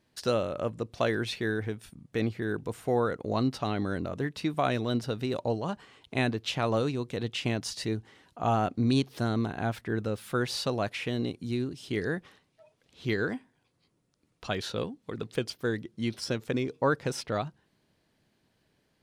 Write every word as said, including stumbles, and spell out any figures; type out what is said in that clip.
Uh, of the players here have been here before at one time or another. Two violins, a viola, and a cello. You'll get a chance to uh, meet them after the first selection you hear. Here, P I S O, or the Pittsburgh Youth Symphony Orchestra.